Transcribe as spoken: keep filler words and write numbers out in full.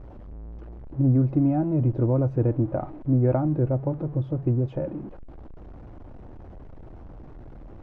Negli ultimi anni ritrovò la serenità, migliorando il rapporto con sua figlia Cheryl.